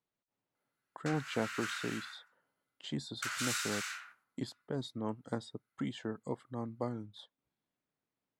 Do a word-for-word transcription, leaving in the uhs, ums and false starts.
Grant Jaffer says Jesus of Nazareth is best known as a preacher of nonviolence.